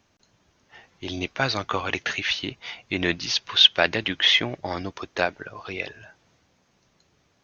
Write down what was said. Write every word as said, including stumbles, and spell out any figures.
Il n'est pas encore électrifié et ne dispose pas d'adduction en eau potable réelle.